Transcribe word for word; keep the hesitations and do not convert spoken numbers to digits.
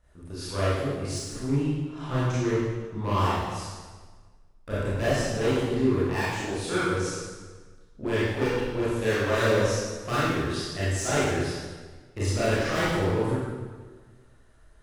This rifle is three hundred miles. But the best they can do in actual service, when equipped with their wireless finders and sighters, is about a trifle over